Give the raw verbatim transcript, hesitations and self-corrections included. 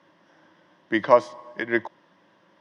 because it requires